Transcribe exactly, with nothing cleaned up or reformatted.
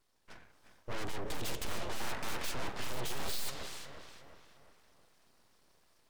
whether digital or actual pages.